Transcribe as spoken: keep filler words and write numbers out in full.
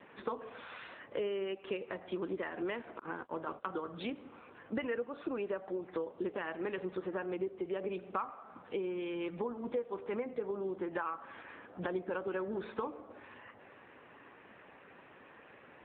eh, che è tipo di terme eh, ad oggi, vennero costruite appunto le terme, le famose terme dette di Agrippa, eh, volute, fortemente volute da, dall'imperatore Augusto,